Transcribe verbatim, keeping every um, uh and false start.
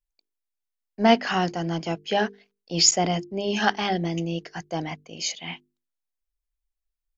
Meghalt a nagyapja, és szeretné, ha elmennék a temetésre.